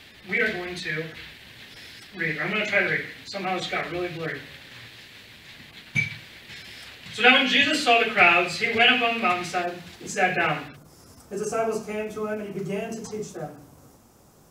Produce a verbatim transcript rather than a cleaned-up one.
we are going to read. I'm going to try to read. Somehow it's got really blurry. So now when Jesus saw the crowds, he went up on the mountainside and sat down. His disciples came to him, and he began to teach them.